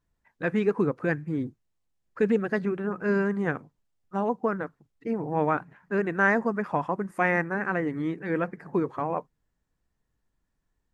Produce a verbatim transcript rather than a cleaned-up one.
แล้วพี่ก็คุยกับเพื่อนพี่เพื่อนพี่มันก็อยู่ด้วยว่าเออเนี่ยเราก็ควรแบบพี่ผมบอกว่าเออเนี่ยนายก็ควรไปขอเขาเป็นแฟนนะอะไรอย่างนี้เออแล้วพี่ก็คุยกับเขาแบบ